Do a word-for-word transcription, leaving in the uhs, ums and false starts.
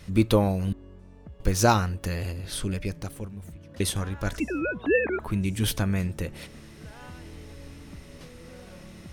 subito pesante sulle piattaforme ufficiali, sono ripartiti, quindi giustamente